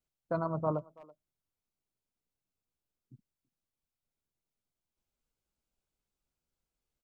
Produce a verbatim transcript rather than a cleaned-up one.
चना मसाला।